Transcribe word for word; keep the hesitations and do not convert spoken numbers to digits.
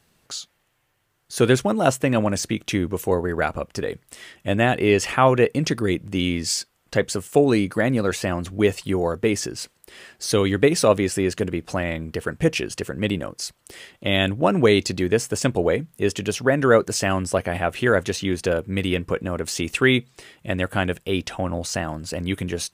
So there's one last thing I want to speak to before we wrap up today, and that is how to integrate these types of Foley granular sounds with your basses. So your bass obviously is going to be playing different pitches, different MIDI notes. And one way to do this, the simple way, is to just render out the sounds like I have here. I've just used a MIDI input note of C three, and they're kind of atonal sounds. And you can just